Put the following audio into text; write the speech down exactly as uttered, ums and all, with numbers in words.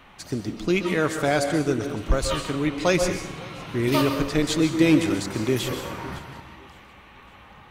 This can deplete air faster than the compressor can replace it, creating a potentially dangerous condition.